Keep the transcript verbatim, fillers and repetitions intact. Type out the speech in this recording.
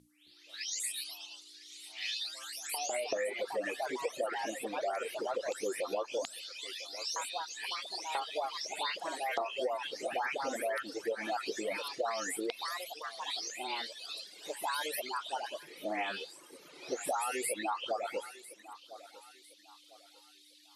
And the Saudis have not caught up with